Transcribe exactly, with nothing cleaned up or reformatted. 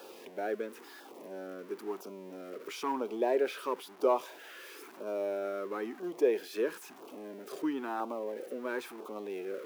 bij bent. Uh, dit wordt een uh, persoonlijk leiderschapsdag uh, waar je u tegen zegt. Uh, met goede namen waar je onwijs veel kan leren.